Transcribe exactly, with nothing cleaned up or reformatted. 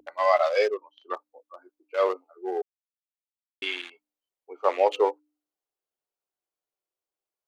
se llama Varadero, no sé si lo has, lo has escuchado, es algo muy, muy famoso.